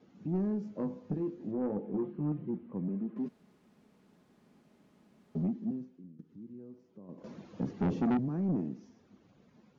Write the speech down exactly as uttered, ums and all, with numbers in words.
Fears of trade war also hit communities. Weakness in material stocks, especially miners.